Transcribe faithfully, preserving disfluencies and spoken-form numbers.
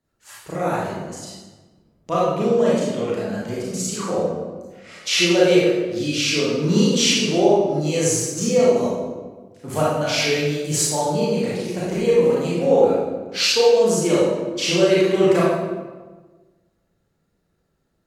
Правильность. Подумайте только над этим стихом. Человек еще ничего не сделал в отношении исполнения каких-то требований Бога. Что он сделал? Человек только